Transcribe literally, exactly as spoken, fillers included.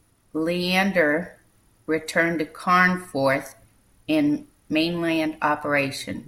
"Leander" returned to Carnforth in mainland operation.